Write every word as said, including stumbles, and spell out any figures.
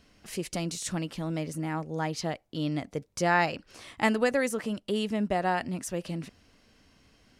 fifteen to twenty kilometres an hour later in the day. And the weather is looking even better next weekend